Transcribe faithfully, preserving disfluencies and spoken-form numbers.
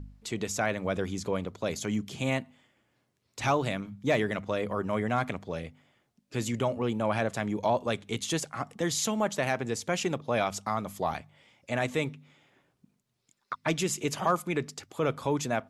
to deciding whether he's going to play. So you can't tell him, yeah, you're going to play, or no, you're not going to play, because you don't really know ahead of time. You all like it's just there's so much that happens, especially in the playoffs, on the fly. And I think I just it's hard for me to, to put a coach in that